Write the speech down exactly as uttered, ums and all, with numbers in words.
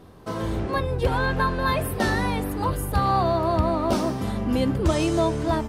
มันยอมทำลายสายสมอสอเมียนทำไมมองกลับ